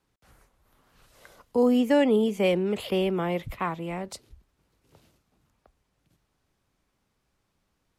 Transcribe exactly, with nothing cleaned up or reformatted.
Wyddwn i ddim lle mae'r cariad.